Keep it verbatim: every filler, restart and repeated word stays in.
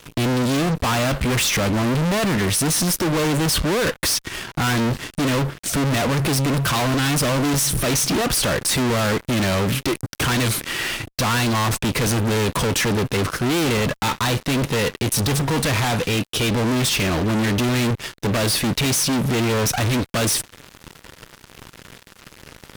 and you buy up your struggling competitors. This is the way this works. Um, you know, Food Network is going to colonize all these feisty upstarts who are, you know, d- kind of dying off because of the culture that they've created. Uh, I think that it's difficult to have a cable news channel when you're doing the BuzzFeed Tasty videos. I think Buzz